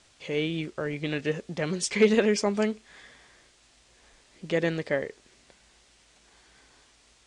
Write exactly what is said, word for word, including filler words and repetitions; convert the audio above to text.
Okay, are you gonna de demonstrate it or something? Get in the cart.